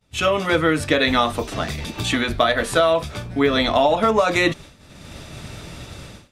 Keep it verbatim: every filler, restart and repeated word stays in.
Joan Rivers getting off a plane. She was by herself, wheeling all her luggage.